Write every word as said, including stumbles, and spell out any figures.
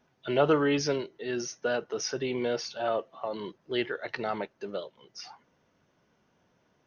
Another reason is that the city missed out on later economic developments.